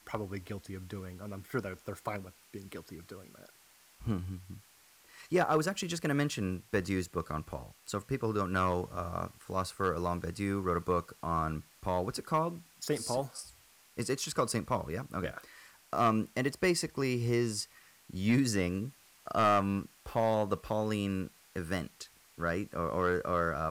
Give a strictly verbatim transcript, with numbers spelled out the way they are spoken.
probably guilty of doing, and I'm sure that they're fine with being guilty of doing that. Yeah, I was actually just going to mention Badiou's book on Paul. So for people who don't know, uh, philosopher Alain Badiou wrote a book on Paul. What's it called? Saint Paul. It's, it's just called Saint Paul, yeah? Okay. Yeah. Um, and it's basically his using um, Paul, the Pauline event, right? Or or, or uh,